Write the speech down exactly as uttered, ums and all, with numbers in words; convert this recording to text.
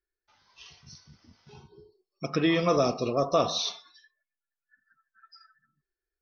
Aql-iyi ad ɛeṭṭleɣ aṭas.